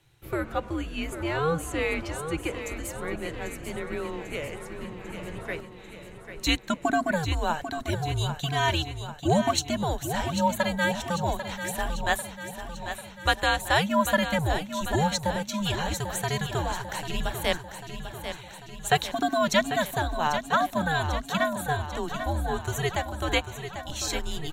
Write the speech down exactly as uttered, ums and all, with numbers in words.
for a couple of years now, so just to get into this movement has been a real, yeah, it's been, yeah, been great. ジェットプログラムはとても人気があり、応募しても採用されない人もたくさんいます。また採用されても希望した町に配属されるとは限りません。先ほどのジャニナさんはパートナーのキランさんと日本を訪れたことで一緒に日